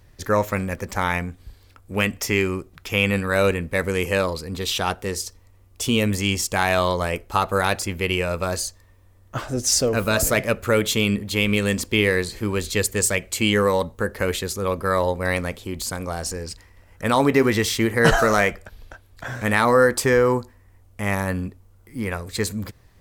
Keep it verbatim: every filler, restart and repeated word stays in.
His girlfriend at the time went to Canaan Road in Beverly Hills and just shot this T M Z style like paparazzi video of us. Oh, that's so of funny. Us like approaching Jamie Lynn Spears, who was just this like two-year-old precocious little girl wearing like huge sunglasses, and all we did was just shoot her for like an hour or two, and you know just